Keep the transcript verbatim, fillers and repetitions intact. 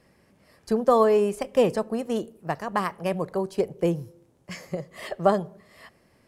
Chúng tôi sẽ kể cho quý vị và các bạn nghe một câu chuyện tình. Vâng,